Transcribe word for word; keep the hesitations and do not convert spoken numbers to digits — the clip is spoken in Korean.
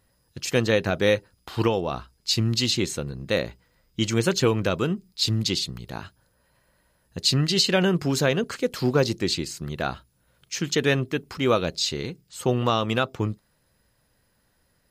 출연자의 답에 불어와 짐짓이 있었는데 이 중에서 정답은 짐짓입니다. 짐짓이라는 부사에는 크게 두 가지 뜻이 있습니다. 출제된 뜻풀이와 같이 속마음이나 본